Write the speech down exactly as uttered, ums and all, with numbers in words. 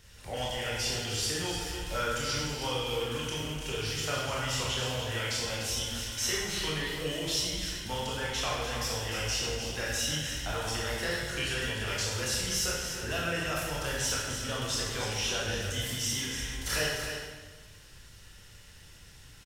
En direction de Sénaux, euh, toujours euh, l'autoroute juste avant Albi-sur-Gironde en direction d'Annecy, c'est Mouchonnet aussi, Mentonnet, Charbonnex en direction d'Annecy, alors direct, Cruzeil en direction de la Suisse, la vallée de la Fontaine circule bien le secteur du Chalet, difficile, très très